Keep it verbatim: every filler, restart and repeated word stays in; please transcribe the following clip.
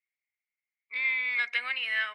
Mm, no tengo ni idea.